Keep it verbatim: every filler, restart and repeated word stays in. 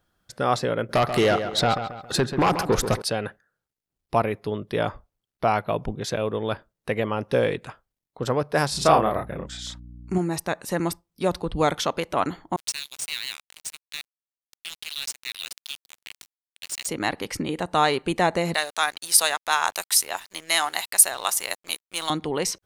asioiden takia sä sit matkustat sen pari tuntia pääkaupunkiseudulle tekemään töitä, kun sä voit tehdä se saunarakennuksessa. Mun mielestä semmoista jotkut workshopit on, on sellaisia ja esimerkiksi niitä, tai pitää tehdä jotain isoja päätöksiä, niin ne on ehkä sellaisia, että milloin tulisi